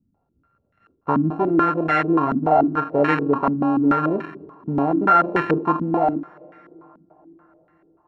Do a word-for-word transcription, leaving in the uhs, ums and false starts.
Condition लेने के बाद में यहाँ पे आपको कॉलेज बता दिए गए हैं। यहाँ पर आपको सबसे पहले